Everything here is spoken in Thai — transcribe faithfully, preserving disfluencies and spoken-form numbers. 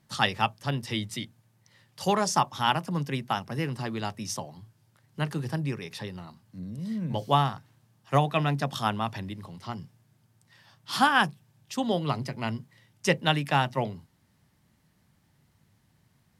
ไทยครับท่านเทจิโทรศัพท์หารัฐมนตรีต่างประเทศของไทยเวลาตีสองนั่นก็คือท่านดิเรกชัยนามบอกว่าเรากำลังจะผ่านมาแผ่นดินของท่านห้าชั่วโมงหลังจากนั้นเจ็ดนาฬิกาตรง